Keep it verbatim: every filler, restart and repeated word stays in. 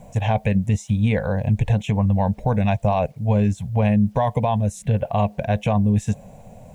that happened this year, and potentially one of the more important, I thought, was when Barack Obama stood up at John Lewis's